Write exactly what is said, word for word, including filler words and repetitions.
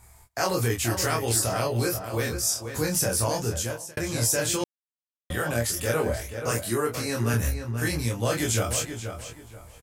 Elevate your travel style with Quince. Quince has all the jet-setting essentials for your next getaway, like European linen, premium luggage options,